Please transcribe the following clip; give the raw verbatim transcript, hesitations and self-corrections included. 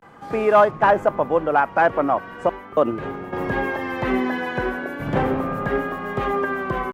ពីររយเก้าสิบchínដុល្លារតែប៉ុណ្ណោះសុខទុន